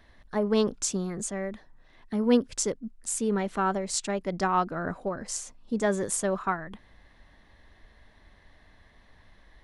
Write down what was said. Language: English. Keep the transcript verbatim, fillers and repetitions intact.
I winked, he answered. I wink to see my father strike a dog or a horse. He does it so hard.